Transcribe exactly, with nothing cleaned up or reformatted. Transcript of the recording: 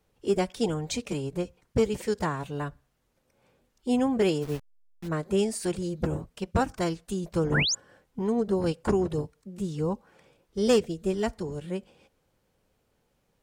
e da chi non ci crede per rifiutarla. In un breve ma denso libro che porta il titolo Nudo e crudo Dio, Levi Della Torre